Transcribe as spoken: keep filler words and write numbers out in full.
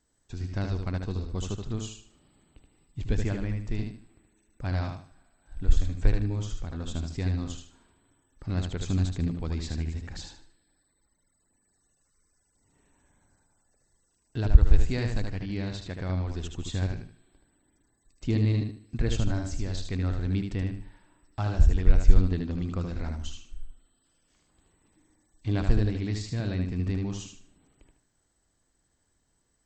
resucitado para todos vosotros, especialmente para los enfermos, para los ancianos, para las personas que no podéis salir de casa. La profecía de Zacarías que acabamos de escuchar tiene resonancias que nos remiten a la celebración del Domingo de Ramos. En la fe de la Iglesia la entendemos